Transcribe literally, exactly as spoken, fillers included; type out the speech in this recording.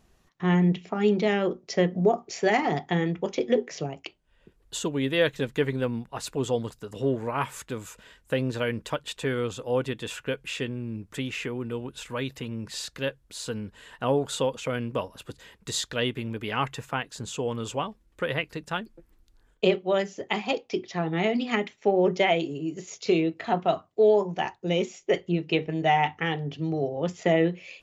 and find out uh, what's there and what it looks like. So were you there kind of giving them, I suppose, almost the whole raft of things around touch tours, audio description, pre-show notes, writing scripts, and all sorts around, well, I suppose, describing maybe artefacts and so on as well? Pretty hectic time? It was a hectic time. I only had four days to cover all that list that you've given there and more. So